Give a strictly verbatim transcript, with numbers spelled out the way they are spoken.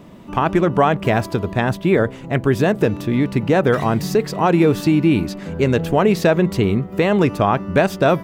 popular broadcasts of the past year and present them to you together on six audio C Ds in the twenty seventeen Family Talk Best of